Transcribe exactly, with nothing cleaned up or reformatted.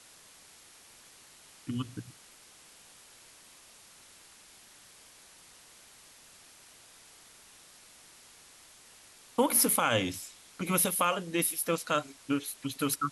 Nossa. Como que se faz? Porque você fala desses teus, ca- dos, dos teus